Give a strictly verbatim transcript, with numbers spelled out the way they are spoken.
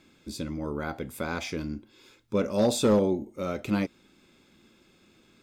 in a more rapid fashion. But also, uh, can I